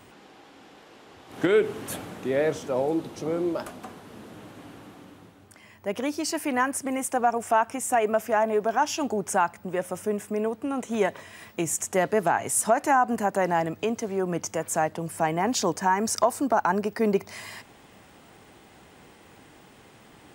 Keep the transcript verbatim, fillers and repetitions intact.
Gut, die ersten hundert schwimmen. Der griechische Finanzminister Varoufakis sei immer für eine Überraschung gut, sagten wir vor fünf Minuten. Und hier ist der Beweis. Heute Abend hat er in einem Interview mit der Zeitung Financial Times offenbar angekündigt,